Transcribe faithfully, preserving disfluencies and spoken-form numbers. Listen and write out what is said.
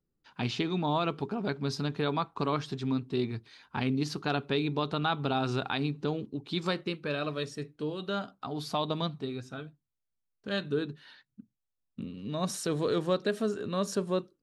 Aí chega uma hora, pô, que ela vai começando a criar uma crosta de manteiga. Aí nisso o cara pega e bota na brasa. Aí então o que vai temperar ela vai ser toda o sal da manteiga, sabe? Tu é doido. Nossa, eu vou, eu vou até fazer. Nossa, eu vou.